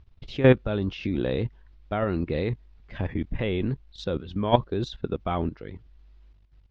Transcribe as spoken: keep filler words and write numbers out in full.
Theo Balinchule, barangay Kahupane serve as markers for the boundary.